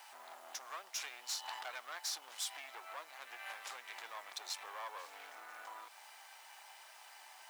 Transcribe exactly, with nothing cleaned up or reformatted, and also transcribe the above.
to run trains at a maximum speed of one hundred twenty kilometers per hour.